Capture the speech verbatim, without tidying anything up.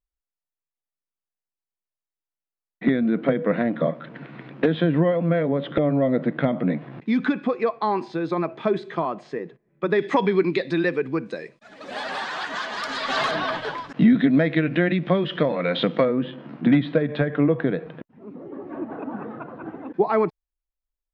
Here in the paper Hancock. This is Royal Mail. What's going wrong at the company? You could put your answers on a postcard, Sid, but they probably wouldn't get delivered, would they? You could make it a dirty postcard, I suppose. At least they'd take a look at it. What I would